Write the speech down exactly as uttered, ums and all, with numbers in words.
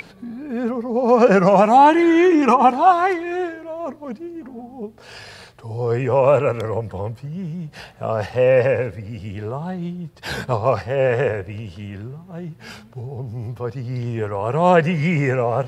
A heavy light, a heavy light, bom ba dee ra ra dee ra